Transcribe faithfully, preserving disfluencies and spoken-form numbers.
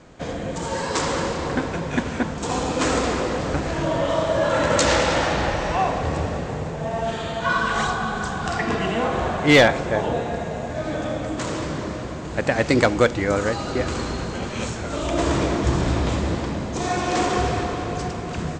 Yeah, yeah. I, th I think I've got you already. Yeah.